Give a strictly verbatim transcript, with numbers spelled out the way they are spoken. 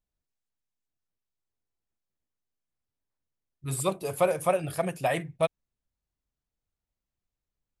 بالظبط، فرق فرق ان خامه لعيب